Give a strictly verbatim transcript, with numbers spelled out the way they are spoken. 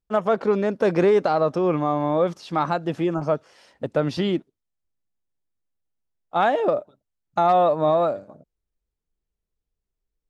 انا فاكره ان انت جريت على طول، ما, ما وقفتش مع حد فينا خالص. انت مشيت. ايوه. اه ما هو